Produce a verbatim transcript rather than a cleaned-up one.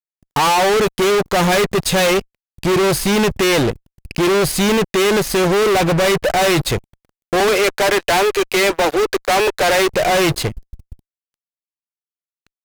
आओर केओ कहैत छै किरोसिन तेल किरोसिन तेल सेहो लगबैत अछि। ओ एकर डंक के बहुत कम करैत अछि।